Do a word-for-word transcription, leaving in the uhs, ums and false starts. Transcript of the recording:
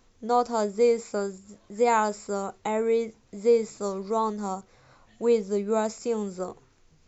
Not this, there's everything wrong with your things.